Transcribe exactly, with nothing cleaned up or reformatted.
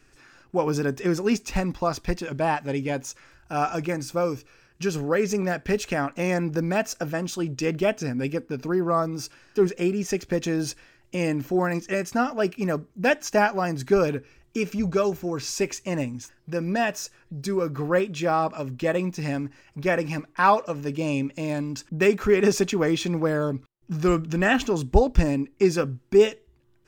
what was it? It was at least ten plus pitch at bat that he gets uh, against Voth, just raising that pitch count. And the Mets eventually did get to him. They get the three runs. There was eighty-six pitches in four innings. And it's not like, you know, that stat line's good if you go for six innings. The Mets do a great job of getting to him, getting him out of the game. And they create a situation where the, the Nationals bullpen is a bit